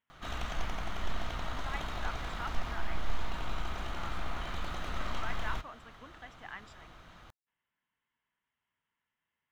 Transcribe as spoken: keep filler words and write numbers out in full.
Gewalt darf unsere Grundrechte einschränken.